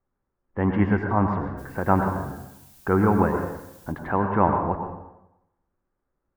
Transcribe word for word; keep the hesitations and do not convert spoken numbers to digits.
Then Jesus answering said unto him, Go your way, and tell John what